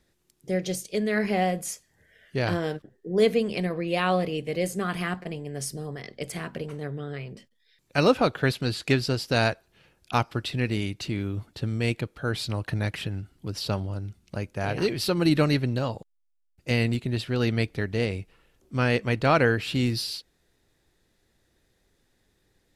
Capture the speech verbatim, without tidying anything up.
They're just in their heads, yeah. um, living in a reality that is not happening in this moment. It's happening in their mind. I love how Christmas gives us that opportunity to to make a personal connection with someone like that. Yeah. Somebody you don't even know, and you can just really make their day. My my daughter, she's